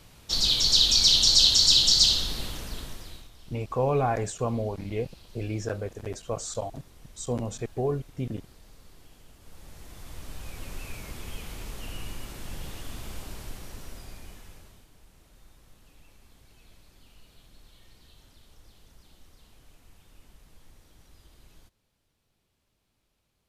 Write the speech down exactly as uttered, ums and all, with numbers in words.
Nicola e sua moglie, Elisabeth de Soissons, sono sepolti lì.